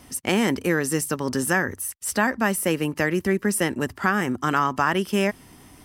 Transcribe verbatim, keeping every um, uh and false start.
and irresistible desserts. Start by saving thirty-three percent with Prime on all body care.